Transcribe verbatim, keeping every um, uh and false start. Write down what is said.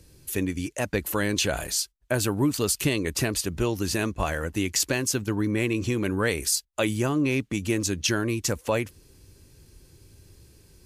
into the epic franchise. As a ruthless king attempts to build his empire at the expense of the remaining human race, a young ape begins a journey to fight